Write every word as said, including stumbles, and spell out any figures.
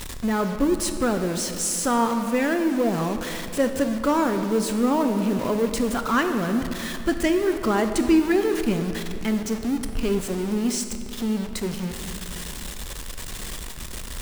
Now Boots Brothers saw very well that the guard was rowing him over to the island, but they were glad to be rid of him and didn't pay the least heed to him.